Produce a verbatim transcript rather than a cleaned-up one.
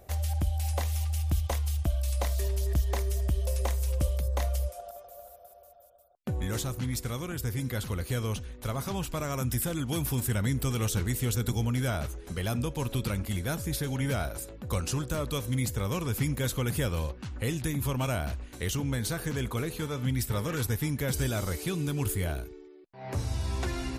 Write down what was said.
Los administradores de fincas colegiados trabajamos para garantizar el buen funcionamiento de los servicios de tu comunidad, velando por tu tranquilidad y seguridad. Consulta a tu administrador de fincas colegiado. Él te informará. Es un mensaje del Colegio de Administradores de Fincas de la Región de Murcia.